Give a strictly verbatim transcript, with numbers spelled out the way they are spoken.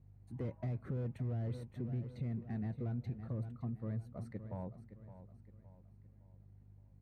The Accurate Rise to Big Ten and Atlantic Coast Conference Basketball.